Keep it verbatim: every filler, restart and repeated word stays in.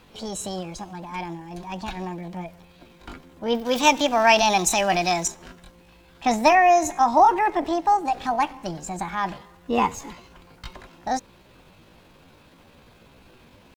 P C or something like that. I don't know. I, I can't remember, but we've, we've had people write in and say what it is. Because there is a whole group of people that collect these as a hobby. Yes. Those